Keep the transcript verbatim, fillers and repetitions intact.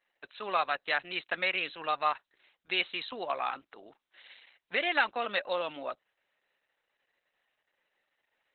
sulavat ja niistä meriin sulava vesi suolaantuu. Vedellä on kolme olomuotoa.